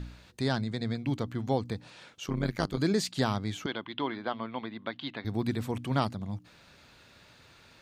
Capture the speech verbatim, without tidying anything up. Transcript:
anni viene venduta più volte sul mercato delle schiavi. I suoi rapitori le danno il nome di Bakita, che vuol dire fortunata, ma non